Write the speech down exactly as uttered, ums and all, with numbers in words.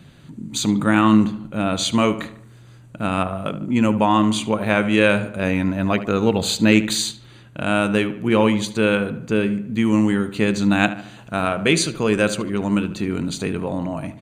some ground uh, smoke, uh, you know, bombs, what have you, and, and like the little snakes uh, they we all used to, to do when we were kids and that. Uh, basically, that's what you're limited to in the state of Illinois.